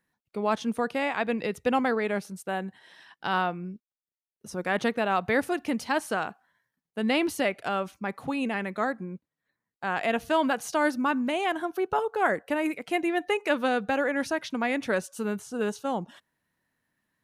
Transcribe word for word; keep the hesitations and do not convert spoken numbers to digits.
You can watch in four K. I've been, it's been on my radar since then. Um, so I gotta check that out. Barefoot Contessa, the namesake of my queen, Ina Garten, uh, and a film that stars my man, Humphrey Bogart. Can I, I can't even think of a better intersection of my interests than this, this film.